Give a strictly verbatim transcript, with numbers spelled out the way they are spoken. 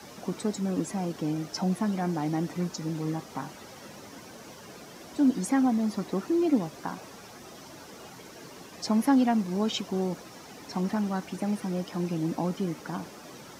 고쳐주는 의사에게 정상이란 말만 들을 줄은 몰랐다. 좀 이상하면서도 흥미로웠다. 정상이란 무엇이고 정상과 비정상의 경계는 어디일까?